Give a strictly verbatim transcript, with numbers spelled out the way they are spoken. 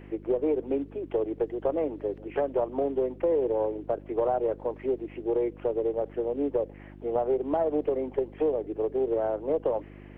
di aver mentito ripetutamente, dicendo al mondo intero, in particolare al Consiglio di sicurezza delle Nazioni Unite, di non aver mai avuto l'intenzione di produrre armi atomiche.